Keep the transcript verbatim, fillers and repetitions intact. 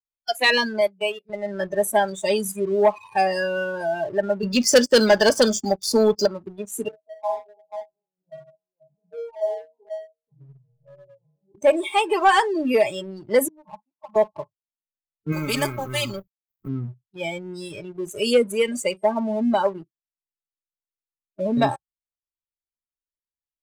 فعلا متضايق من المدرسة، مش عايز يروح. آه، لما بتجيب سيرة المدرسة مش مبسوط، لما بتجيب سيرة. تاني حاجة بقى إن يعني لازم يبقى في صداقة ما امم بينك امم وبينه. امم يعني الجزئية دي أنا شايفاها مهمة أوي، مهمة.